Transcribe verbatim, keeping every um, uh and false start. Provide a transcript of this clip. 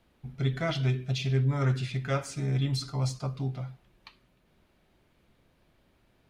При каждой очередной ратификации Римского статута.